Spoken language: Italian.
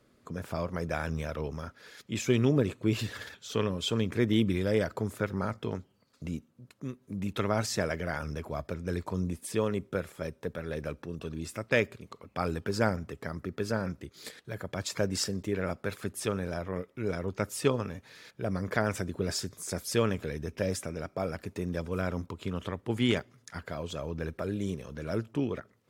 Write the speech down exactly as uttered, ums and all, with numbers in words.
come fa ormai da anni a Roma. I suoi numeri qui sono, sono incredibili. Lei ha confermato di, di trovarsi alla grande qua, per delle condizioni perfette per lei dal punto di vista tecnico, palle pesanti, campi pesanti, la capacità di sentire alla perfezione la, ro- la rotazione, la mancanza di quella sensazione che lei detesta della palla che tende a volare un pochino troppo via a causa o delle palline o dell'altura.